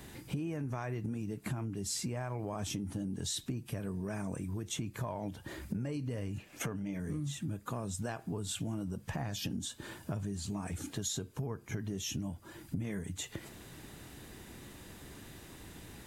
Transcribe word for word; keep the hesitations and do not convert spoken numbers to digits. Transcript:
He invited me to come to Seattle, Washington to speak at a rally, which he called May Day for Marriage, mm. because that was one of the passions of his life, to support traditional marriage.